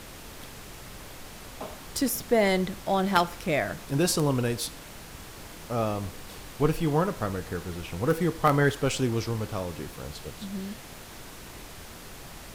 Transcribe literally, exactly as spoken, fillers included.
to spend on health care. And this eliminates, um, what if you weren't a primary care physician? What if your primary specialty was rheumatology, for instance? Mm-hmm.